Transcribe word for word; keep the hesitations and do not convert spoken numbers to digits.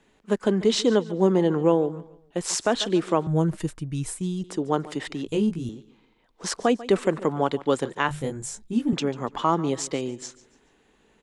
The condition of women in Rome, especially from one fifty B C to one fifty A D, was quite different from what it was in Athens, even during her palmiest days.